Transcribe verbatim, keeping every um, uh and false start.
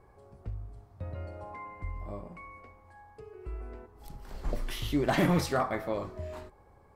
Oh. Oh shoot, I almost dropped my phone.